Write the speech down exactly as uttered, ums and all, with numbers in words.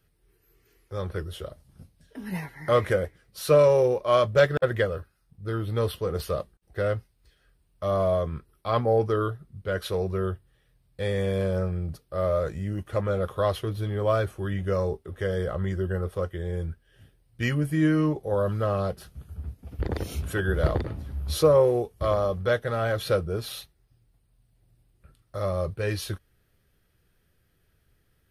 And I'll take the shot. Whatever. Okay. So, uh, Beck and I together. There's no splitting us up. Okay. Um, I'm older. Beck's older. And uh, you come at a crossroads in your life where you go, okay, I'm either going to fucking be with you or I'm not. Figure it out. So, uh, Beck and I have said this. Uh, basically,